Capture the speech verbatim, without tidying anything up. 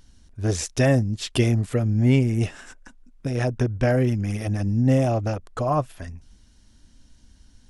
The stench came from me. They had to bury me in a nailed-up coffin.